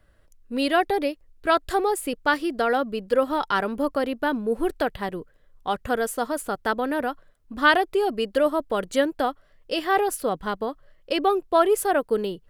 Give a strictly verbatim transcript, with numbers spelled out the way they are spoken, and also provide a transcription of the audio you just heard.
ମିରଟରେ ପ୍ରଥମ ସିପାହୀ ଦଳ ବିଦ୍ରୋହ ଆରମ୍ଭ କରିବା ମୁହୂର୍ତ୍ତଠାରୁ ଅଠରଶହ ସତାବନର ଭାରତୀୟ ବିଦ୍ରୋହ ପର୍ଯ୍ୟନ୍ତ ଏହାର ସ୍ୱଭାବ ଏବଂ ପରିସରକୁ ନେଇ